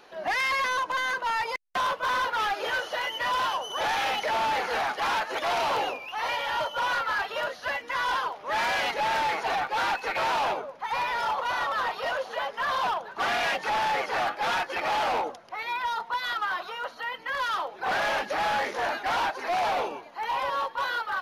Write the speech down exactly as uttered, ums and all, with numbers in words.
Hey Obama, you, Obama, you should know. Rankers have got to go. Hey Obama, you should know. Rankers have got to go. Hey Obama, you should know. Rankers have got to go. Hey Obama, you should know. Rankers have got to go.